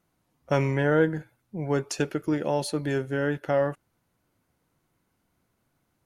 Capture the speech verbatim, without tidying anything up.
A Mirag would typically also be a very powerful